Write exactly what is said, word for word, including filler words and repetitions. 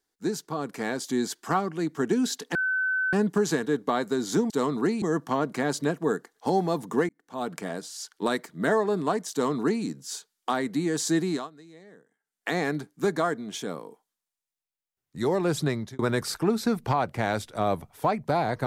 This podcast is proudly produced and presented by the Zoomstone Reader Podcast Network, home of great podcasts like Marilyn Lightstone Reads, Idea City on the Air, and The Garden Show. You're listening to an exclusive podcast of Fight Back